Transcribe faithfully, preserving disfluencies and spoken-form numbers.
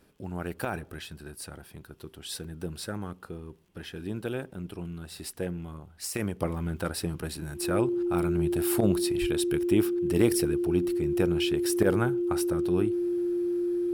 un oarecare președinte de țară, fiindcă totuși să ne dăm seama că președintele, într-un sistem semi-parlamentar, semi-prezidențial, are anumite funcții și respectiv direcția de politică internă și externă a statului